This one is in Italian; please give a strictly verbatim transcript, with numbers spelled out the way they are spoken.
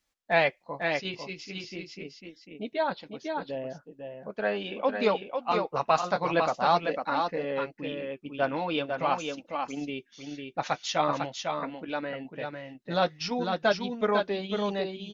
Ecco, sì, Ecco, sì, sì, sì, sì, sì, sì, sì, sì. Mi piace Mi questa piace idea. questa idea. Potrei, oddio, Potrei, al- oddio, la pasta al- con la le pasta con le patate patate anche qui, anche qui da qui noi è un da noi è un classico, quindi classico, quindi la la facciamo facciamo tranquillamente. tranquillamente. L'aggiunta di L'aggiunta di proteine proteine